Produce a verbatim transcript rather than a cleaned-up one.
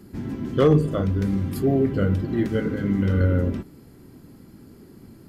health and in food and even in uh,